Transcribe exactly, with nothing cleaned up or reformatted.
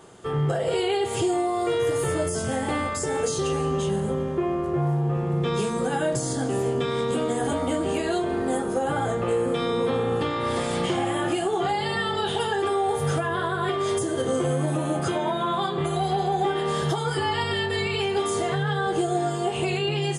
But if you walk the footsteps of a stranger, you learn something you never knew, you never knew. Have you ever heard the wolf cry to the blue corn moon? Oh, let me go tell you where he's